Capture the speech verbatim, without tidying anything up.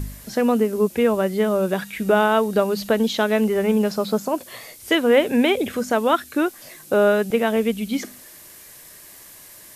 seulement développé, on va dire, vers Cuba ou dans le Spanish Harlem des années mille neuf cent soixante. C'est vrai, mais il faut savoir que euh, dès l'arrivée du disque,